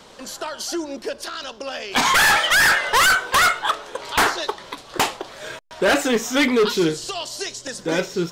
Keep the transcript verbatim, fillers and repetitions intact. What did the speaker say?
and start shooting katana blades. I said, that's his signature. I said, Saw six this That's bitch. his